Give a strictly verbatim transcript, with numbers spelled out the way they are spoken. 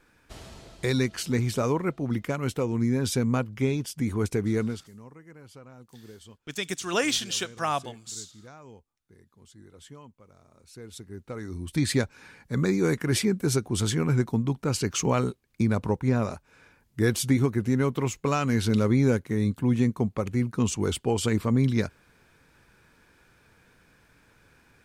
El ex legislador republicano estadounidense Matt Gaetz dijo este viernes que no regresará al Congreso. We think it's relationship problems. De consideración para ser secretario de Justicia en medio de crecientes acusaciones de conducta sexual inapropiada. Gaetz dijo que tiene otros planes en la vida que incluyen compartir con su esposa y familia.